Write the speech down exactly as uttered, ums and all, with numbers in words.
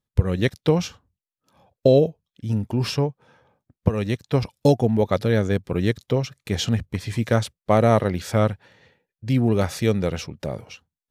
proyectos o incluso proyectos o convocatorias de proyectos que son específicas para realizar divulgación de resultados.